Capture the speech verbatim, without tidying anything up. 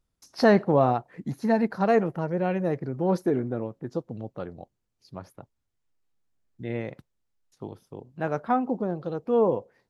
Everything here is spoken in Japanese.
ちっちゃい子はいきなり辛いの食べられないけどどうしてるんだろうってちょっと思ったりもしました。で、そうそう。なんか韓国なんかだと、